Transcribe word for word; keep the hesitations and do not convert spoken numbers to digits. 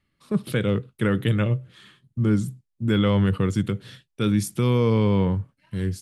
pero creo que no, no es de lo mejorcito. ¿Te has visto